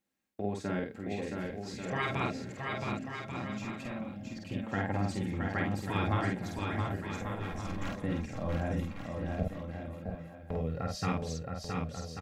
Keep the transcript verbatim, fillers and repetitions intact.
Also, appreciate it. Also, alright, bud. Alright, bud. Alright, bud. YouTube channel. Just keep cracking on until you break the five hundred. five hundred. I think I would have, I would have, I would have, I would have, I would have, I would have, I would have, I would have,